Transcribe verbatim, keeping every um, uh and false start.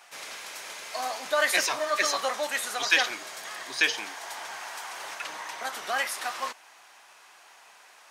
А, ударих се по кроната на дървото и се завъртях. Усещам го. Усещам го. Брат, ударих с капан.